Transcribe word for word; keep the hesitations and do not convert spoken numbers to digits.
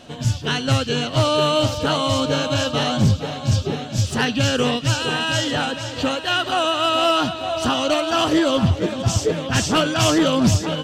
قلاد افتاده به من سگر و قید شده با سار اللهیم قش اللهیم